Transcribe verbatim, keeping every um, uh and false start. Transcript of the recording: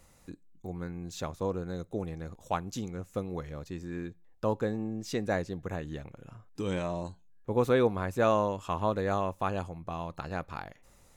我们小时候的那个过年的环境跟氛围哦，其实都跟现在已经不太一样了啦。对啊，不过所以我们还是要好好的要发下红包，打下牌。